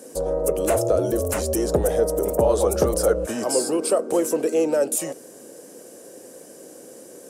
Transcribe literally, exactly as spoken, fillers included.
But the life that I live these days, got my head spitting bars on drill type beats. I'm a real trap boy from the A nine two.